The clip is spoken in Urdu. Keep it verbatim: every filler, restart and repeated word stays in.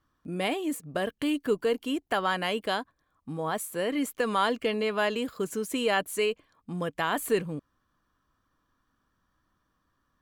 میں اس برقی کوکر کی توانائی کا مؤثر استعمال کرنے والی خصوصیات سے متاثر ہوں۔